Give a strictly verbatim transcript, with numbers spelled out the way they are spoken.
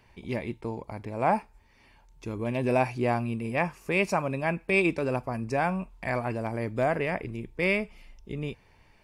yaitu adalah, jawabannya adalah yang ini ya. V sama dengan P itu adalah panjang, L adalah lebar ya. Ini P, ini